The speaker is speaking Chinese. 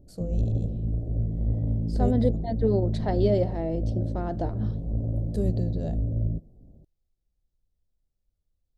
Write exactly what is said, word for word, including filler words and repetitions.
所以他们这边就产业也还挺发达。对对对。